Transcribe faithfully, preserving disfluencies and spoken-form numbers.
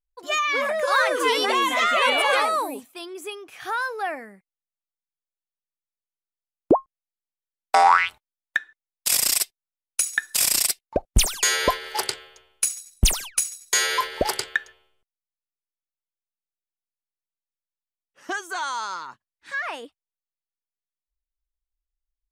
Yeah! Come on, team! Let's go! Everything's in color. Huzzah! Hi!